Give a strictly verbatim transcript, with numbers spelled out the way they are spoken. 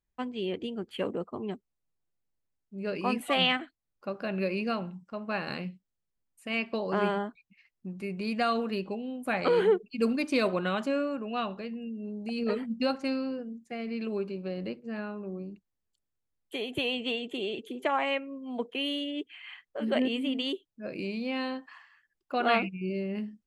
Con gì đi ngược chiều được không nhỉ? Gợi ý Con không? xe. Có cần gợi ý không? Không phải. Xe cộ gì Ờ. thì đi đâu thì cũng phải đi đúng cái chiều của nó chứ, đúng không? Cái đi hướng trước chứ, xe đi lùi thì về đích sao lùi. chị chị chị chị chị cho em một cái gợi ý gì đi. Gợi ý nha. Con này Vâng.